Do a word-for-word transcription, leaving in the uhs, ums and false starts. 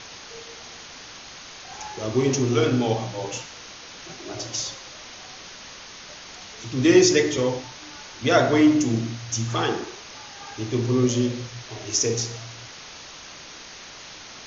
We are going to learn more about mathematics. In today's lecture, we are going to define the topology of a set.